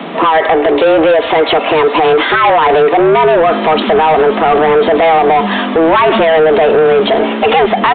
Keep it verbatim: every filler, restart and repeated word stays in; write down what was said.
part of the Be the Essential campaign, highlighting the many workforce development programs available right here in the Dayton region. It gives